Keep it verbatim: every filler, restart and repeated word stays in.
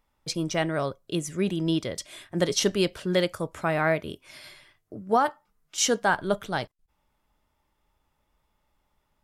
in general is really needed and that it should be a political priority. What should that look like?